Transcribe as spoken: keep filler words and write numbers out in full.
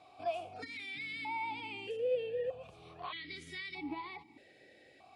I decided that